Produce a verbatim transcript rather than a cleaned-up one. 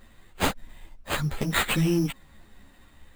Something strange